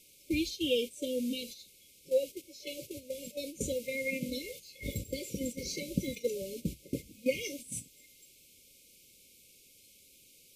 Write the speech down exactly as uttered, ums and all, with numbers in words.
appreciate so much. Those at the shelter love them so very much. This is the shelter dog. Yes.